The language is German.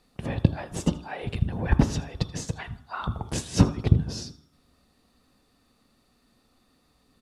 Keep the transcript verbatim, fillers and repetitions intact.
wird als die eigene Website ist ein Armutszeugnis.